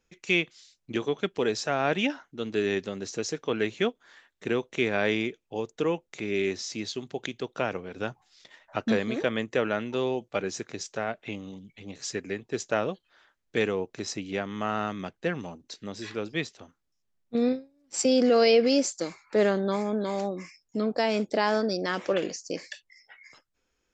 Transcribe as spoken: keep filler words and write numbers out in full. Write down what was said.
que yo creo que por esa área donde, donde está ese colegio, creo que hay otro que sí es un poquito caro, ¿verdad? Ujú. Académicamente hablando, parece que está en, en excelente estado, pero que se llama McDermott. No sé si lo has visto. Mm, sí, lo he visto, pero no, no, nunca he entrado ni nada por el estilo.